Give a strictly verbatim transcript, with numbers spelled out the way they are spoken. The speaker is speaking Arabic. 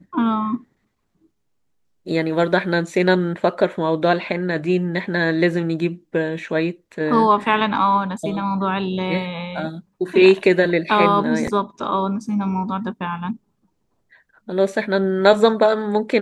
اه. يعني برضه احنا نسينا نفكر في موضوع الحنة دي، ان احنا لازم نجيب شوية اه هو فعلا اه نسينا موضوع ال اه ال- كوفيه كده اه للحنة يعني. بالظبط، اه نسينا الموضوع ده فعلا. خلاص احنا ننظم بقى، ممكن